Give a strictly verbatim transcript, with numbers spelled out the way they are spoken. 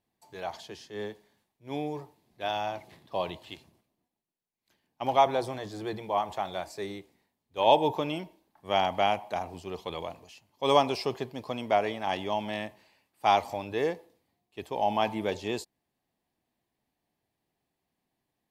درخشش نور در تاریکی. اما قبل از اون اجازه بدیم با هم چند لحظه‌ای دعا بکنیم و بعد در حضور خداوند باشیم. خداوند رو شکرت می‌کنیم برای این ایام فرخنده که تو آمدی و جسم